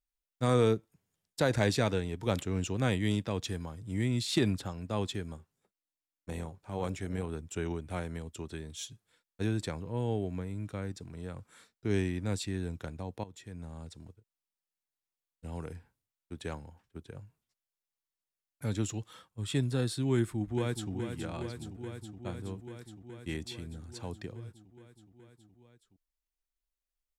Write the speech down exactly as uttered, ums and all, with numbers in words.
那在台下的人也不敢追问说，那你愿意道歉吗？你愿意现场道歉吗？没有，他完全没有人追问，他也没有做这件事。他就是讲说，哦，我们应该怎么样对那些人感到抱歉啊，怎么的。然后嘞，就这样哦，就这样。那就说，哦，现在是卫福部来处理啊，别清啊，超屌的。